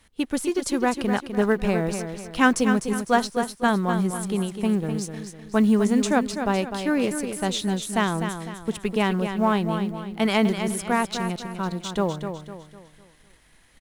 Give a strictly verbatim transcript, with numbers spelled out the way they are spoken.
He proceeded to reckon up the repairs, counting with his fleshless thumb on his skinny fingers, when he was interrupted by a curious succession of sounds, which began with whining and ended with scratching at the cottage door.